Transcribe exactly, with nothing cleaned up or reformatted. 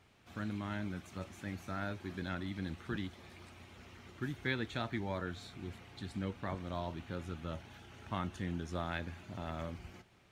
A friend of mine that's about the same size. We've been out even in pretty, pretty fairly choppy waters with just no problem at all because of the pontoon design. Uh,